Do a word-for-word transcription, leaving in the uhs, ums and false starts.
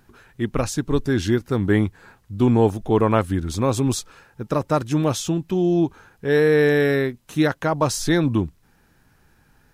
e para se proteger também do novo coronavírus. Nós vamos tratar de um assunto é, que acaba sendo